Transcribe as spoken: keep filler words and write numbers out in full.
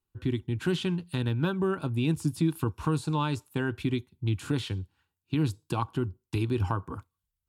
Therapeutic Nutrition and a member of the Institute for Personalized Therapeutic Nutrition. Here's Doctor David Harper.